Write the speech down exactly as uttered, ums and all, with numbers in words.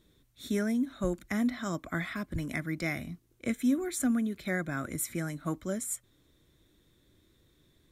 Healing, hope, and help are happening every day. If you or someone you care about is feeling hopeless,